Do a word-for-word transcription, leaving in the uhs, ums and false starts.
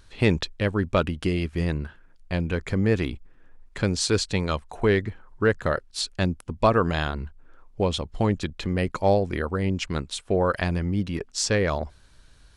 Hint, everybody gave in, and a committee consisting of Quigg, Rickarts, and the butterman was appointed to make all the arrangements for an immediate sale.